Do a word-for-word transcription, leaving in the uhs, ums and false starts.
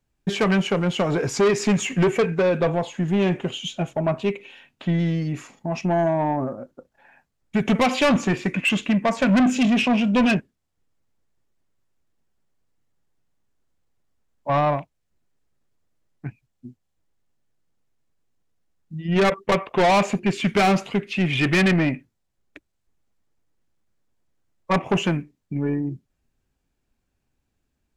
Bien sûr, bien sûr, bien sûr. C'est c'est le, su- le fait de- d'avoir suivi un cursus informatique qui, franchement, euh, te, te passionne. C'est c'est quelque chose qui me passionne, même si j'ai changé de domaine. Voilà. Il n'y a pas de quoi. C'était super instructif. J'ai bien aimé. À la prochaine. Oui.